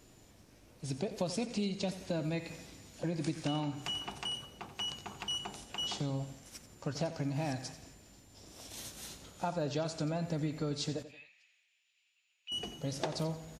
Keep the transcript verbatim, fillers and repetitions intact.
For safety, just uh, make a little bit down to protect print head. After adjustment, we go to the press auto.